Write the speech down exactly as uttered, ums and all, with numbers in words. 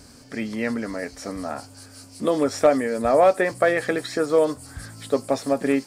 приемлемая цена. Но мы сами виноваты, поехали в сезон, чтобы посмотреть